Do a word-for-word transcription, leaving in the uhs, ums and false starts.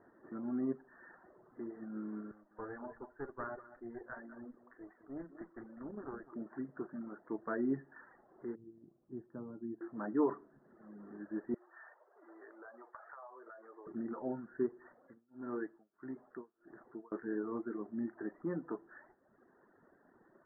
UNID, eh, podemos observar que hay un creciente, que el número de conflictos en nuestro país eh, es cada vez mayor. Eh, es decir, eh, el año pasado, el año dos mil once, el número de conflictos estuvo alrededor de los mil trescientos.